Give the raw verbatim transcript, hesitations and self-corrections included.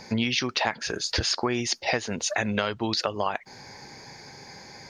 unusual taxes to squeeze peasants and nobles alike.